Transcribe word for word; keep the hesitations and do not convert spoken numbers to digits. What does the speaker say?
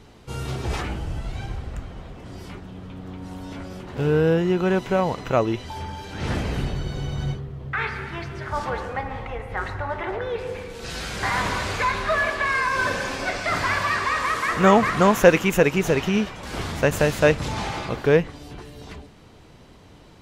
Uh, e agora é para onde? Para ali. Acho que estes robôs de manutenção estão a dormir. Não, não, sai daqui, sai daqui, sai daqui. Sai, sai, sai. Ok.